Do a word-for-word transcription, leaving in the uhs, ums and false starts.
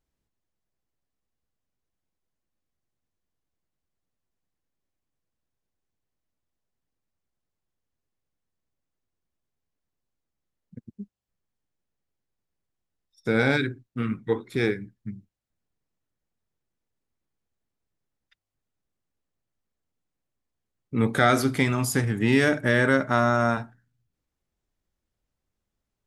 Sério? Hum, por quê? No caso, quem não servia era a.